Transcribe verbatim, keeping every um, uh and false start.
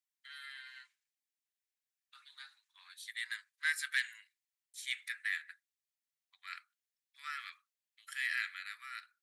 อืมแป๊บนึงนะผมขอคิดนิดนึงน่าจะเป็นครีมกันแดดนะผมว่าเพราะว่าแบบผมเคยอ่านมานะว่า